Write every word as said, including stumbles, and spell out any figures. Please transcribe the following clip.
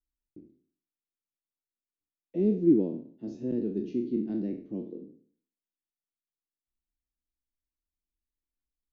Everyone has heard of the chicken and egg problem.